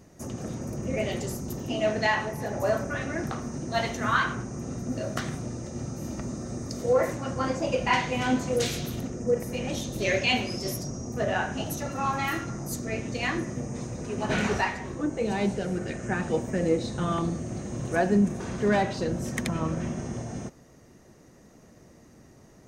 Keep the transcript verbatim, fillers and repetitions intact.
You're going to just paint over that with an oil primer, let it dry, go. Or if you want to take it back down to a wood finish, there again, you can just put a paint stripper on there, scrape it down. If you want to go back to the one thing I had done with the crackle finish, um, rather than directions, um,